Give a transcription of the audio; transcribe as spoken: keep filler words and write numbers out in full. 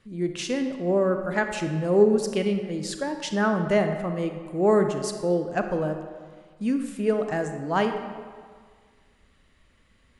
your chin or perhaps your nose getting a scratch now and then from a gorgeous gold epaulette, you feel as light